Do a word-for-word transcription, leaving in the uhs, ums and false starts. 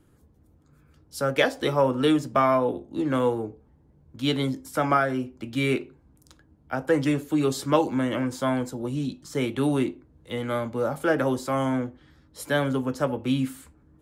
So I guess the whole lyrics about, you know, getting somebody to get, I think Jay Fuyo smoked, man, on the song to where he said do it. And um, but I feel like the whole song stems over type of beef